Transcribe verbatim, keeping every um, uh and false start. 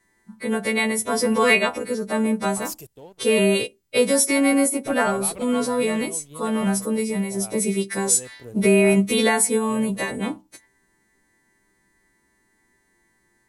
que no tenían espacio en bodega, porque eso también pasa, que ellos tienen estipulados unos aviones con unas condiciones específicas de ventilación y tal, ¿no?